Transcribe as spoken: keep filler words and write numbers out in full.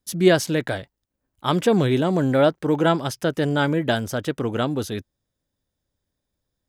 बी आसले कांय. आमच्या महिला मंडळांत प्रोग्राम आसता तेन्ना आमी डान्साचे प्रोग्राम बसय